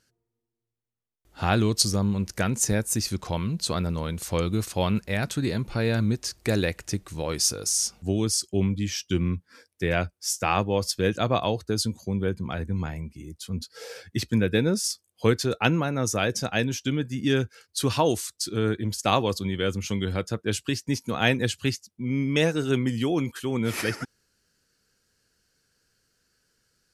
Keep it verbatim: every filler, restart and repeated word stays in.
Hallo zusammen und ganz herzlich willkommen zu einer neuen Folge von Heir to the Empire mit Galactic Voices, wo es um die Stimmen der Star Wars Welt, aber auch der Synchronwelt im Allgemeinen geht. Und ich bin der Dennis. Heute an meiner Seite eine Stimme, die ihr zuhauf äh, im Star Wars Universum schon gehört habt. Er spricht nicht nur ein, er spricht mehrere Millionen Klone, vielleicht